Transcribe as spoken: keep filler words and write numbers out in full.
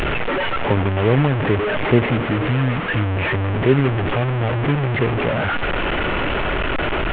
Continuadamente se sitúa en el cementerio de Palma de Mallorca.